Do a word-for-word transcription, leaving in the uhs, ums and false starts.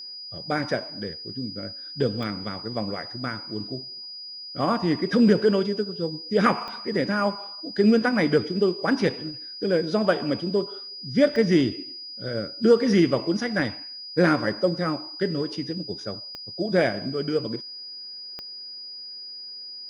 ở ba trận để của chúng ta đường hoàng vào cái vòng loại thứ ba của World Cup. Đó thì cái thông điệp kết nối trí thức thì học cái thể thao, cái nguyên tắc này được chúng tôi quán triệt. Tức là do vậy mà chúng tôi viết cái gì, đưa cái gì vào cuốn sách này là phải tuân theo kết nối tri thức với cuộc sống. Cụ thể chúng tôi đưa vào cái